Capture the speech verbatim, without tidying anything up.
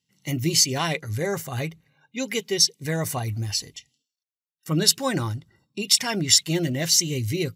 and V C I are verified, you'll get this verified message. From this point on, each time you scan an F C A vehicle,